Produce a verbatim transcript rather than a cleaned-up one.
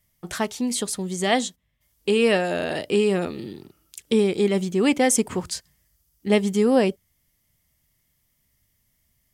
un tracking sur son visage et, euh, et, euh, et, et la vidéo était assez courte. La vidéo a été